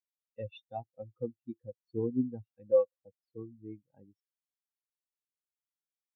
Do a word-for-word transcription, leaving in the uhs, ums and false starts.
Er starb an Komplikationen nach einer Operation wegen eines